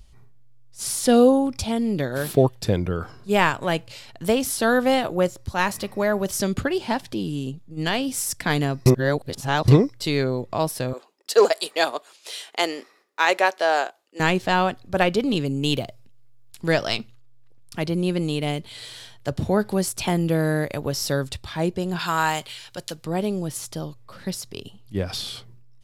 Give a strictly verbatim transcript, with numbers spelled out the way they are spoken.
so tender. Fork tender. Yeah, like they serve it with plasticware with some pretty hefty, nice kind of mm-hmm. to also to let you know. And I got the knife out, but I didn't even need it. Really. I didn't even need it. The pork was tender. It was served piping hot, but the breading was still crispy. Yes.